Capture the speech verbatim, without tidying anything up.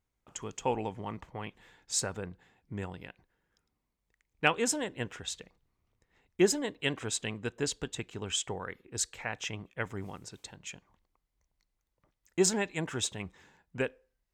to a total of one point seven million. Now, isn't it interesting? Isn't it interesting that this particular story is catching everyone's attention? Isn't it interesting that